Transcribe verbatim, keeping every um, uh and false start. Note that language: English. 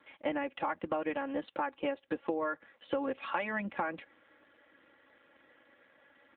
And I've talked about it on this podcast before. So if hiring contractors